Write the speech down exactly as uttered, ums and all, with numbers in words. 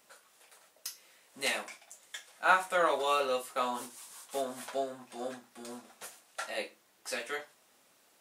Now, after a while of going boom, boom, boom, boom, et cetera,